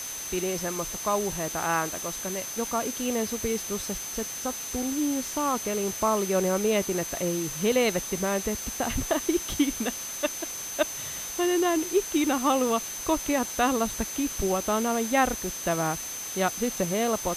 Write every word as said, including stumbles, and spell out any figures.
pidin semmoista kauheata ääntä, koska ne joka ikinen supistus, se, se sattuu niin saakelin paljon, ja mä mietin, että ei helvetti, mä en tee tätä enää ikinä. Mä en enää ikinä halua kokea tällaista kipua, tää on aivan järkyttävää. Ja sit se helpot,